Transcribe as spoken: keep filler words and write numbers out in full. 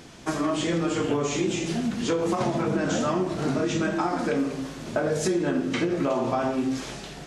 Mam przyjemność ogłosić, że uchwałą wewnętrzną daliśmy aktem elekcyjnym dyplom pani